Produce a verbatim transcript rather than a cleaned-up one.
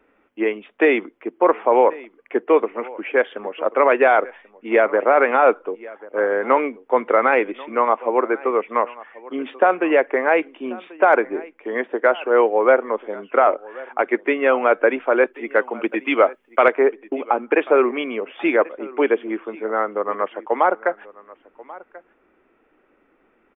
e instei que, por favor, que todos nos puxésemos a traballar e a berrar en alto, eh, non contra naide, senón a favor de todos nós, instándolle a quen hai que instarlle, que en este caso é o goberno central, a que teña unha tarifa eléctrica competitiva para que a empresa de aluminio siga e poida seguir funcionando na nosa comarca,